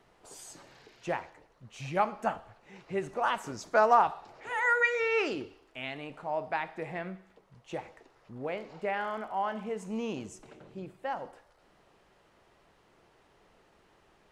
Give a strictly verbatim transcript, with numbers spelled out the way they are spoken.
Jack jumped up. His glasses fell off. Harry! Annie called back to him. Jack went down on his knees. He felt